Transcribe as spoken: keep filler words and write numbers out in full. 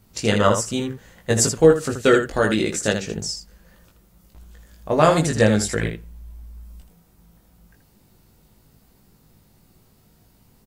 T M L scheme, and support for third-party extensions. Allow me to demonstrate.